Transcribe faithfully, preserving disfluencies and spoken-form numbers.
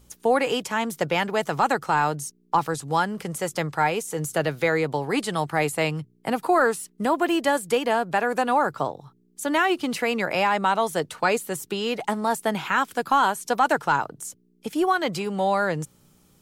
four to eight times the bandwidth of other clouds, offers one consistent price instead of variable regional pricing, and of course, nobody does data better than Oracle. So now you can train your A I models at twice the speed and less than half the cost of other clouds. If you want to do more and